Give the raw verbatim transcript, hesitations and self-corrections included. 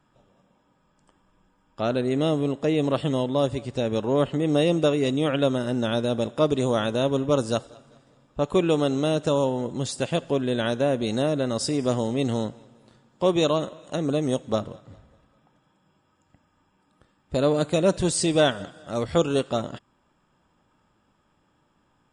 قال الإمام ابن القيم رحمه الله في كتاب الروح: مما ينبغي أن يعلم أن عذاب القبر هو عذاب البرزخ، فكل من مات وهو مستحق للعذاب نال نصيبه منه، قبر أم لم يقبر. فلو أكلته السباع أو حرق